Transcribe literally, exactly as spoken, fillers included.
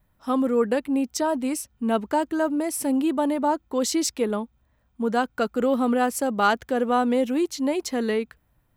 हम रोडक नीचाँ दिस नबका क्लबमे सङ्गी बनयबाक कोशिश कयलहुँ मुदा ककरो हमरासँ बात करबामे रूचि नहि छलैक।